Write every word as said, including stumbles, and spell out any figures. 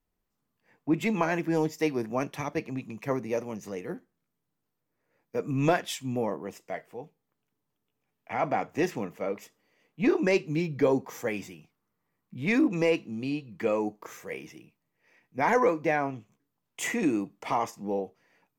Would you mind if we only stay with one topic and we can cover the other ones later? But much more respectful. How about this one, folks? You make me go crazy. You make me go crazy. Now, I wrote down two possible